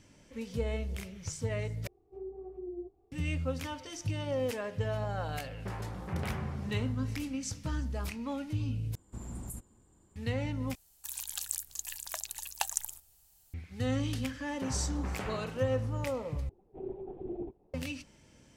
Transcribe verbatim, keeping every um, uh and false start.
Πηγαίνει σε δίχως ναύτες και ραντάρ. Ναι, μ' αφήνεις πάντα μόνη. Ναι, μου. Ναι, για χάρη σου χορεύω.